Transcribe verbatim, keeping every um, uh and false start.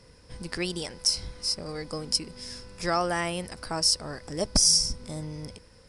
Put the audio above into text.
the gradient. So we're going to draw a line across our ellipse, and